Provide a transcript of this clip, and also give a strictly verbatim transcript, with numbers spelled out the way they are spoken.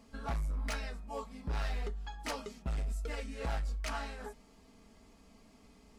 Like some man's boogeyman. Told you niggas stay here out your plans.